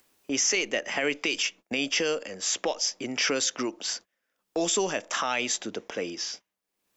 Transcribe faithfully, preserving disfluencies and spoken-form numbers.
He said that heritage, nature and sports interest groups also have ties to the place.